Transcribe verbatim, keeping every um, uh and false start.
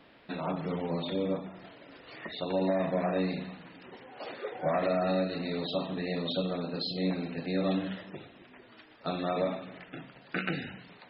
عبده ورسوله صلى الله عليه وعلى آله وصحبه وسلم تسليما كثيرا. أما بعد،